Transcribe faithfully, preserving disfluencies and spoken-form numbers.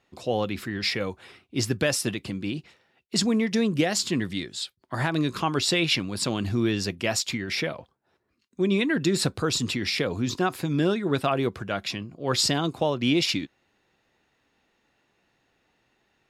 quality for your show is the best that it can be is when you're doing guest interviews or having a conversation with someone who is a guest to your show. When you introduce a person to your show who's not familiar with audio production or sound quality issues,